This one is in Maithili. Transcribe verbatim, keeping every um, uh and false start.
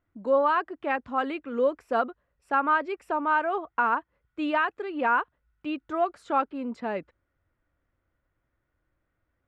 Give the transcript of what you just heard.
गोवाक कैथोलिक लोकसभ सामाजिक समारोह आ तियात्र या टीट्रोक शौकीन छथि।